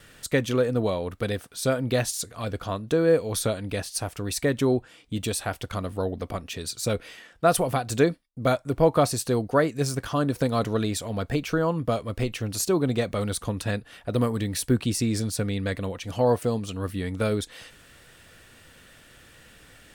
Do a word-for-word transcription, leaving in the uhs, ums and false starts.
schedule it in the world. But if certain guests either can't do it or certain guests have to reschedule, you just have to kind of roll the punches. So that's what I've had to do. But the podcast is still great. This is the kind of thing I'd release on my Patreon, but my patrons are still going to get bonus content. At the moment, we're doing spooky season, so me and Megan are watching horror films and reviewing those.